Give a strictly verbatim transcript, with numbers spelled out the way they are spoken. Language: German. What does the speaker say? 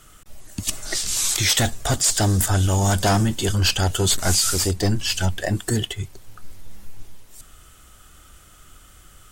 Die Stadt Potsdam verlor damit ihren Status als Residenzstadt endgültig.